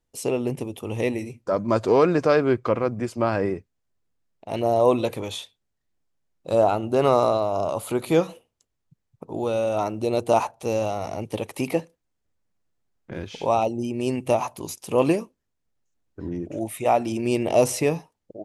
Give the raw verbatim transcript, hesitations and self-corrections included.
الأسئلة اللي انت بتقولها لي دي. طب ما تقول لي، طيب القارات دي اسمها ايه؟ انا اقول لك يا باشا. آه، عندنا افريقيا، وعندنا تحت آه، انتاركتيكا، ماشي. وعلى اليمين تحت استراليا، جميل. وفي على اليمين اسيا،